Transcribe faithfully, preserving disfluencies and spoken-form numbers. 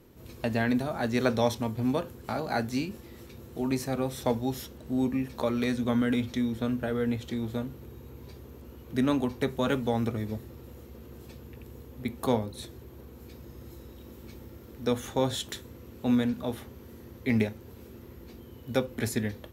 जानी था आज है दस नवेम्बर आज ओडिशार सबू school college government institution private institution दिन गोटे पर बंद रहिबो because the first women of India the president